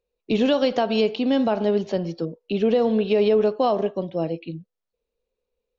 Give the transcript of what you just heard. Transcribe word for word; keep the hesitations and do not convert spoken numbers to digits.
Hirurogeita bi ekimen barnebiltzen ditu, hirurehun milioi euroko aurrekontuarekin.